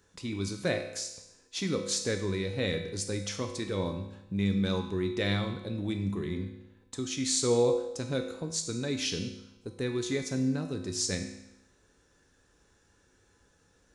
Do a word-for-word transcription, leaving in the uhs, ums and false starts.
He was vexed. She looked steadily ahead as they trotted on near Melbury Down and Wingreen, till she saw, to her consternation, that there was yet another descent.